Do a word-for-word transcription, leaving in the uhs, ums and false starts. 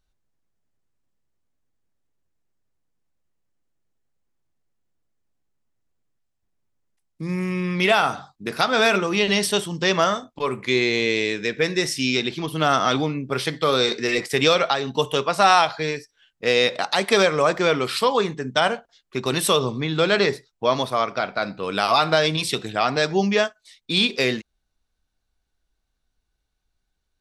Mm, mirá, déjame verlo bien, eso es un tema, porque depende si elegimos una, algún proyecto de- del exterior, hay un costo de pasajes, eh, hay que verlo, hay que verlo. Yo voy a intentar que con esos dos mil dólares podamos abarcar tanto la banda de inicio, que es la banda de cumbia, y el